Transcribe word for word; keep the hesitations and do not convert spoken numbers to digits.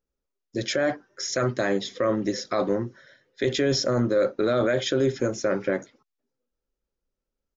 The track "Sometimes" from this album features on the "Love Actually" film soundtrack.